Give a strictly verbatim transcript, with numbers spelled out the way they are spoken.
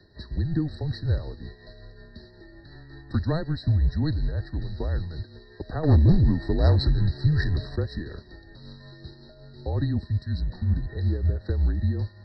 to window functionality. For drivers who enjoy the natural environment, a power moonroof allows an infusion of fresh air. Audio features include an A M F M radio,